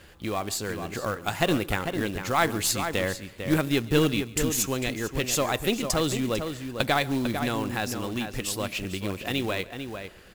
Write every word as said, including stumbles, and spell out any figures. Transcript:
You obviously are, in the, are ahead in the count. You're in the driver's seat there. You have the ability to swing at your pitch. So I think it tells you, like, a guy who we've known has an elite pitch selection to begin with anyway.